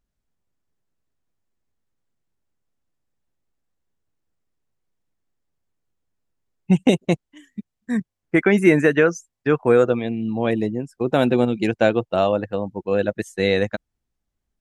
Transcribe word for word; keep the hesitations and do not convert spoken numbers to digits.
Qué coincidencia, yo, yo juego también Mobile Legends, justamente cuando quiero estar acostado, alejado un poco de la P C,